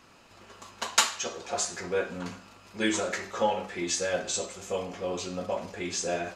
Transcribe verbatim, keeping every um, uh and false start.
chop the plastic a little bit and lose that little corner piece there that stops the foam closing, the bottom piece there.